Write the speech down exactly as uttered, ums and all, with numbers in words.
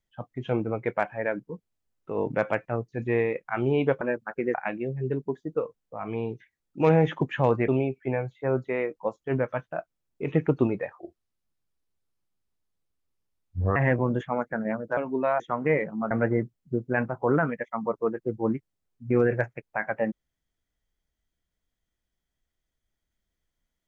সবকিছু আমি তোমাকে পাঠায় রাখবো। তো ব্যাপারটা হচ্ছে যে আমি এই ব্যাপারে বাকিদের আগেও হ্যান্ডেল করছি, তো তো আমি মনে হয় খুব সহজে তুমি ফিনান্সিয়াল যে কস্টের ব্যাপারটা এটা একটু তুমি দেখো। হ্যাঁ হ্যাঁ বন্ধু, সমস্যা নেই। আমি তার গুলা সঙ্গে আমার আমরা যে প্ল্যানটা করলাম এটা সম্পর্কে ওদেরকে বলি, দিয়ে ওদের কাছ থেকে টাকাটা